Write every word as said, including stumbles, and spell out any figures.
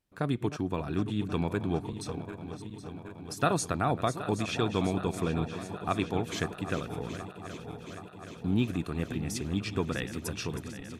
Vypočúvala ľudí v domove dôchodcov. Starosta naopak odišiel domov do Flenu a vypol všetky telefóny. Nikdy to neprinesie nič dobré, keď sa človek